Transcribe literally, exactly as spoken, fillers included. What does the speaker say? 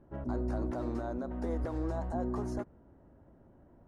Ang tang tang na na pedong na ako sa